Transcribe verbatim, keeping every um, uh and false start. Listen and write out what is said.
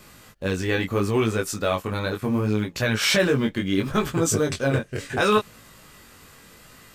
äh, sich an die Konsole setzen darf und dann einfach mal so eine kleine Schelle mitgegeben. so eine kleine, also